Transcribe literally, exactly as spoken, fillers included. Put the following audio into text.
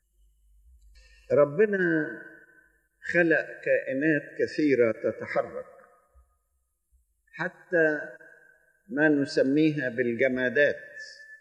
ربنا خلق كائنات كثيرة تتحرك، حتى ما نسميها بالجمادات